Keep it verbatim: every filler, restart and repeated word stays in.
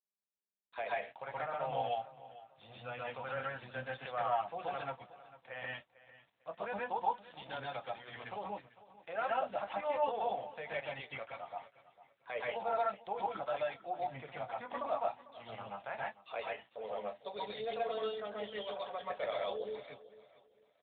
はい、これからも人材に求められる人材としては、そうじゃなくて、まあ、とりあえずどっちになるかというよりも、選んだ先を正解にしていくかとか、はい、そこからどういう課題を見つけるかということが重要なんですね。はい、そう思います。特に人材の関係性を話しましたから、